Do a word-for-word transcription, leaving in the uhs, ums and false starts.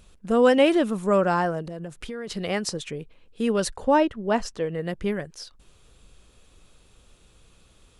Though a native of Rhode Island and of Puritan ancestry, he was quite Western in appearance.